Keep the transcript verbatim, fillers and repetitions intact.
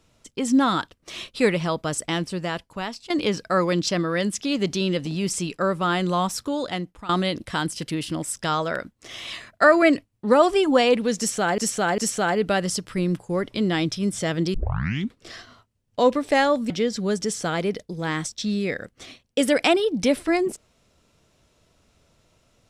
is not. Here to help us answer that question is Erwin Chemerinsky, the Dean of the U C Irvine Law School and prominent constitutional scholar. Erwin, Roe v. Wade was decided, decided, decided by the Supreme Court in nineteen seventy. Obergefell v. was decided last year. Is there any difference